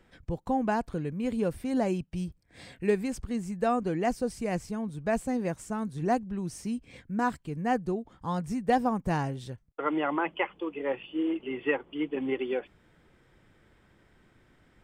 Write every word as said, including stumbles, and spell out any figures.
pour combattre le myriophile à épis. Le vice-président de l'Association du bassin versant du lac Bloussy, Marc Nadeau, en dit davantage. Premièrement, cartographier les herbiers de myriophile.